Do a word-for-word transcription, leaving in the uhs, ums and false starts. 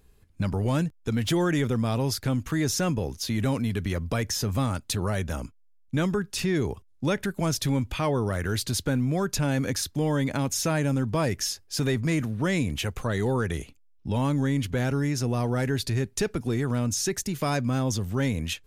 Number one, the majority of their models come pre-assembled, so you don't need to be a bike savant to ride them. Number two, Lectric wants to empower riders to spend more time exploring outside on their bikes, so they've made range a priority. Long-range batteries allow riders to hit typically around sixty-five miles of range,